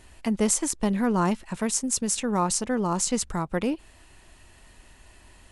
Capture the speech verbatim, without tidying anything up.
And this has been her life ever since Mister Rossiter lost his property?